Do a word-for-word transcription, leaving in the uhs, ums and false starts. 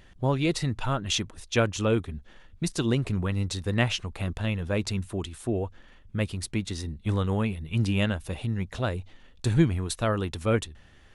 While yet in partnership with Judge Logan, Mister Lincoln went into the national campaign of eighteen forty-four, making speeches in Illinois and Indiana for Henry Clay, to whom he was thoroughly devoted.